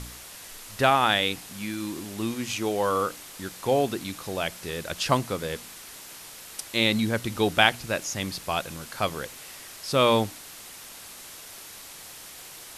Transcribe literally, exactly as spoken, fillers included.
die, you lose your your gold that you collected, a chunk of it, and you have to go back to that same spot and recover it. So